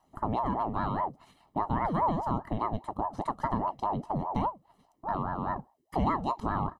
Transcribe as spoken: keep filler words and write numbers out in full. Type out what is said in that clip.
미안한데 이거는 하면서 근력이 조금 부족하다는 느낌이 드는데 근력이 더